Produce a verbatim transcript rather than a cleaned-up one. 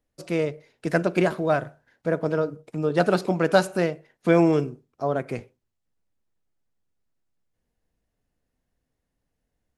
que, que tanto quería jugar, pero cuando, lo- cuando ya te los completaste fue un, ¿ahora qué?